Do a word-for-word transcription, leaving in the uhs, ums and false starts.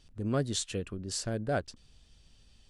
the magistrate will decide that.